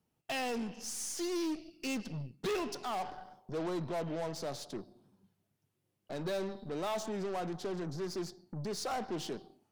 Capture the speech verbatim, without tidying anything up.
and see it built up the way God wants us to. And then the last reason why the church exists is discipleship.